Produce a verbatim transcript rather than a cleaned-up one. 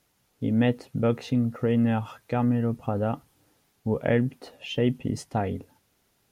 He met boxing trainer Carmelo Prada, who helped shape his style.